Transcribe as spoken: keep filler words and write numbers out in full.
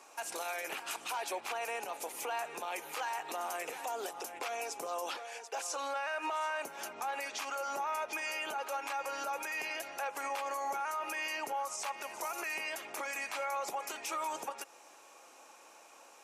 Line. Hydroplaning off a flat, my flatline. If I let the brains blow, that's a landmine. I need you to love me like I never loved me. Everyone around me wants something from me. Pretty girls want the truth, but the